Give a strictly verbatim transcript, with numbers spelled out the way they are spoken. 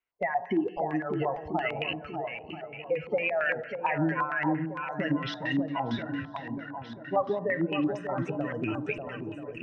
that the owner will play if they are a non-clinician owner? What will their main responsibilities be?